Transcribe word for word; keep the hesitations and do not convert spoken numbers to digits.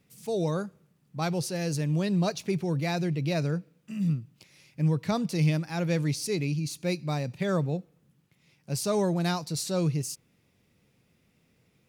four, Bible says, "And when much people were gathered together and were come to him out of every city, he spake by a parable. A sower went out to sow his